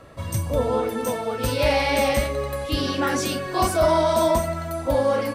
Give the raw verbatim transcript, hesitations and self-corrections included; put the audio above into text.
골머리에 피만 씻고서